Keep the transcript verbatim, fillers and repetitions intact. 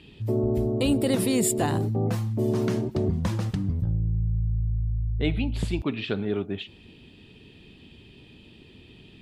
Entrevista. Em vinte e cinco de janeiro deste